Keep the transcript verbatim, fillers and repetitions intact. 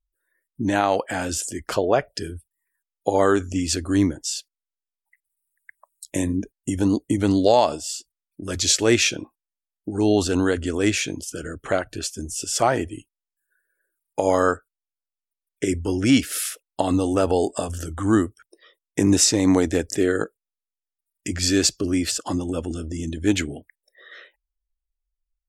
now as the collective are these agreements. And even, even laws, legislation, rules and regulations that are practiced in society are a belief on the level of the group in the same way that there exist beliefs on the level of the individual.